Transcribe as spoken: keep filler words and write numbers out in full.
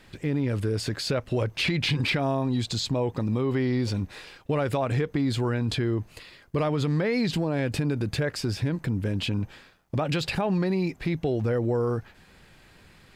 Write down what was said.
any of this except what Cheech and Chong used to smoke on the movies and what I thought hippies were into. But I was amazed when I attended the Texas Hemp Convention about just how many people there were